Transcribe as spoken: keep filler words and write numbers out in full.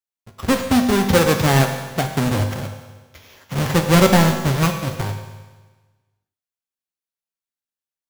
fifty-three kilograms second water. And I said, what about the healthy fat?